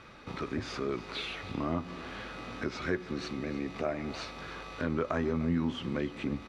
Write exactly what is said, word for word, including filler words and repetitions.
The research, no, has happened many times, and I am used making